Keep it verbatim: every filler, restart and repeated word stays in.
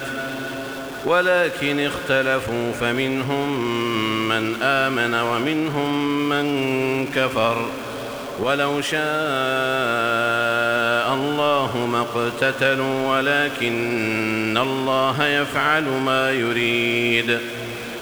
ولكن اختلفوا فمنهم من آمن ومنهم من كفر ولو شاء الله ما اقتتلوا ولكن الله يفعل ما يريد.